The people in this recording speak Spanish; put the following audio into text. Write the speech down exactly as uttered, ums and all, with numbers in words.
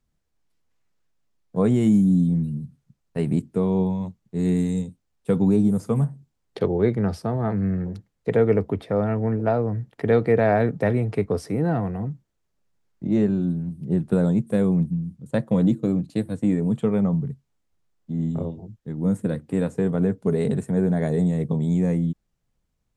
Oye, ¿y has visto eh, Shokugeki no Soma? Shokugeki no Soma, mm, creo que lo he escuchado en algún lado. Creo que era al- de alguien que cocina, ¿o no? Y el, el protagonista es un, o sea, es como el hijo de un chef así de mucho renombre. Y O- el weón se la quiere hacer valer por él, se mete en una academia de comida y